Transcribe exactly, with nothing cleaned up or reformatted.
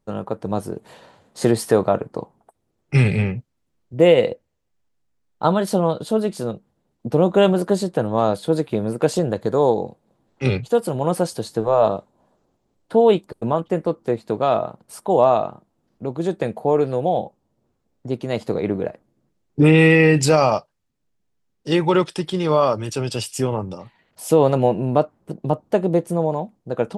なのかってまず知る必要があると。うん、で、あんまりその、正直その、どのくらい難しいってのは正直難しいんだけど、うん、一つの物差しとしては、トーイック 満点取ってる人が、スコアろくじゅってん超えるのもできない人がいるぐらい。うん。えー、じゃあ、英語力的にはめちゃめちゃ必要なんだ。そう、でも、ま、全く別のもの。だから、ト